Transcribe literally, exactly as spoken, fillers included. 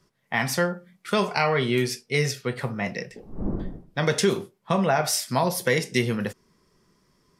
Answer: twelve hour use is recommended. Number two. Home Lab's small space dehumidifier.